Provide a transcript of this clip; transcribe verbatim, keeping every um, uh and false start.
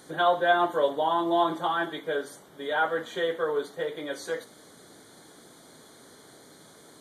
Held down for a long, long time because the average shaper was taking a six